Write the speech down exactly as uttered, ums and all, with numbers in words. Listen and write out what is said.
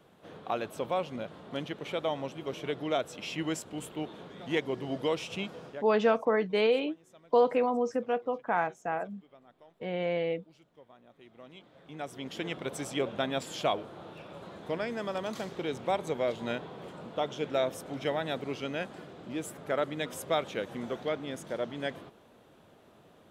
Ale co ważne, będzie posiadał możliwość regulacji siły spustu, jego długości. Hoje eu acordei, coloquei uma música para tocar, sabe? E... użytkowania tej broni i na zwiększenie precyzji oddania strzału. Kolejnym elementem, który jest bardzo ważny, także dla współdziałania drużyny, jest karabinek wsparcia, jakim dokładnie jest karabinek